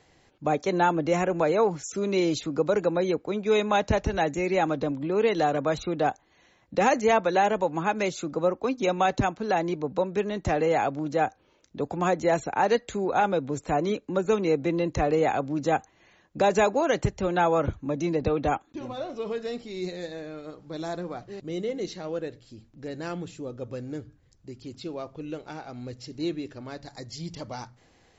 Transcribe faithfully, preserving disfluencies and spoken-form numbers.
Bakin namu dai har ma yau su ne shugabar gamayyar kungiyoyin mata ta Najeriya Madam Gloria Laraba Shoda da Hajiya Balaraba Muhammad shugabar kungiyar mata Fulani babban birnin tarayya Abuja da kuma Hajiya Sa'adatu Ahmed Bustani mazauniyar birnin tarayya Abuja. Ga jagorar tattaunawar Madina Dauda. To bari zo hojanki Balaraba. Menene shawararki ga namu shugabannin da ke cewa kullum a'a mace dai bai kamata a ji ta ba